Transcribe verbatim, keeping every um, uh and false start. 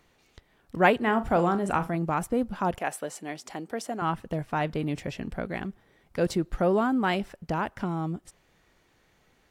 Right now, Prolon is offering Boss Babe podcast listeners ten percent off their five-day nutrition program. Go to prolon life dot com.